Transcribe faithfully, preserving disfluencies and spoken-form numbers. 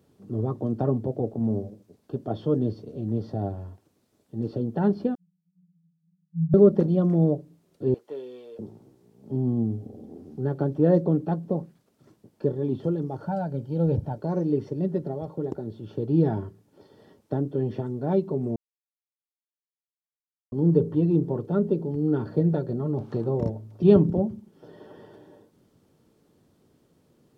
nos va a contar un poco cómo, qué pasó en, ese, en, esa, en esa instancia. Luego teníamos este, un, una cantidad de contactos que realizó la embajada, que quiero destacar el excelente trabajo de la Cancillería, tanto en Shanghái como con un despliegue importante, con una agenda que no nos quedó tiempo.